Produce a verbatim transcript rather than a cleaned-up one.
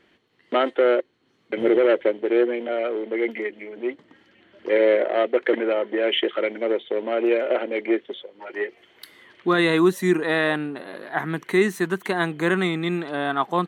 maanta murugadaasaan dareemaynaa uu naga geeriyooday aaba ka mid ah aabyaashii qarannimada Soomaaliya ahna geeska Soomaaliyeed. waayahay wasiir Axmed Kayse dadka aan garanaynin aqoon